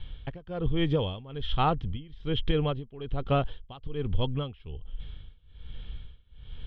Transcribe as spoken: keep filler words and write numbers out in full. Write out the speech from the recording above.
একাকার হয়ে যাওয়া মানে সাত বীর শ্রেষ্ঠের মাঝে পড়ে থাকা পাথরের ভগ্নাংশ।